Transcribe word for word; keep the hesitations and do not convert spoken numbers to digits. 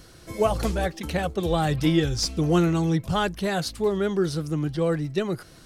Welcome back to Capital Ideas, the one and only podcast where members of the majority Democrat